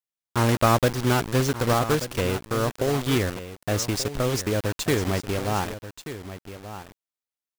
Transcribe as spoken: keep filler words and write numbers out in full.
Ali Baba did not visit the robber's cave for a whole year, as he supposed the other two might be alive.